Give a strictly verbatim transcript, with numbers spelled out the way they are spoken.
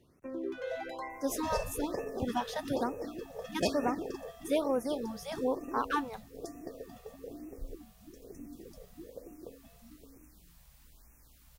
deux cents pixels, boulevard Châteaudun, quatre-vingts, zéro zéro zéro à Amiens.